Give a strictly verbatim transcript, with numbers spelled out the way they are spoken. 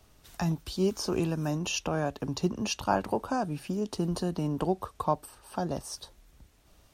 Ein Piezo-Element steuert im Tintenstrahldrucker, wie viel Tinte den Druckkopf verlässt.